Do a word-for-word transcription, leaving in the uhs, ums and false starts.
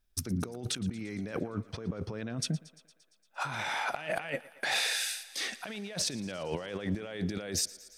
Is the goal to be a network play-by-play announcer? I, I, I mean, yes and no, right? Like, did I, did I